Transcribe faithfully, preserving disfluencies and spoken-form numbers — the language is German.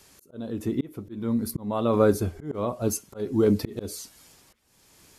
Einer L T E-Verbindung ist normalerweise höher als bei U M T S.